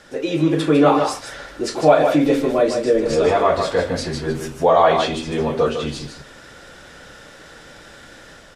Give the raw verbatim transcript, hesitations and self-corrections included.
Even between us, there's quite a few different ways of doing it. So we have our discrepancies with what I choose to do and what Dodge chooses.